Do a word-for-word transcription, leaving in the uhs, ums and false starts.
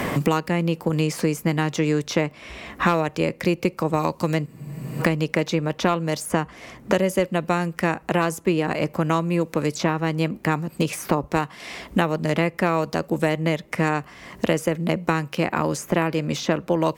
blagajniku nisu iznenađujuće. Howard je kritikovao komentarnika Jima Chalmersa da Rezervna banka razbija ekonomiju povećavanjem kamatnih stopa. Navodno je rekao da guvernerka Rezervne banke Australije Michelle Bullock